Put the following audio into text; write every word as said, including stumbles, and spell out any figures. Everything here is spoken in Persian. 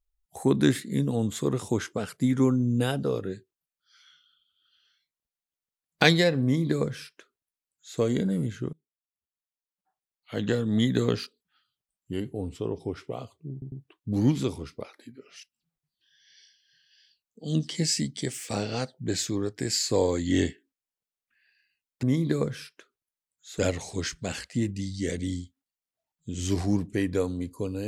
خودش این عنصر خوشبختی رو نداره. اگر می داشت سایه نمی شد. اگر می داشت یک عنصر خوشبخت بود، بروز خوشبختی داشت. اون کسی که فقط به صورت سایه می داشت در خوشبختی دیگری ظهور پیدا می کنه